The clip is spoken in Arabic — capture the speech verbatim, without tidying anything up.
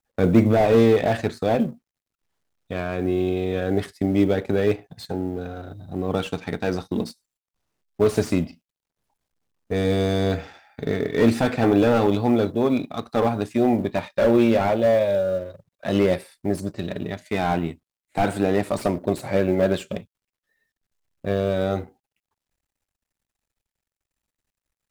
اديك بقى ايه اخر سؤال، يعني نختم بيه بقى كده ايه عشان آه، انا ورايا شويه حاجات عايز اخلصها. بص يا سيدي، آه، آه، ايه الفاكهه من اللي انا هقولهم لك دول اكتر واحده فيهم بتحتوي على الياف، نسبه الالياف فيها عاليه؟ انت عارف الالياف اصلا بتكون صحيه للمعده شويه. آه،